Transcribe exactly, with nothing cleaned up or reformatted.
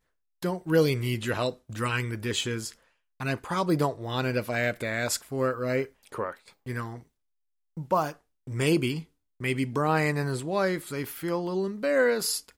don't really need your help drying the dishes. And I probably don't want it if I have to ask for it, right? Correct. You know, but maybe, maybe Brian and his wife, they feel a little embarrassed